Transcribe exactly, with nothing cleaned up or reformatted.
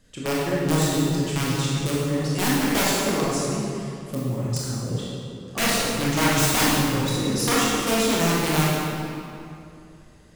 Director of Washington Teaching Programs and Professor of Philosophy from Morehouse College. Also from Georgetown University, Associate Professor of Economics.